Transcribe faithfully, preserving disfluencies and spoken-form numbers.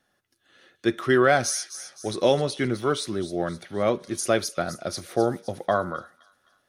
The cuirass was almost universally worn throughout its lifespan as a form of armour.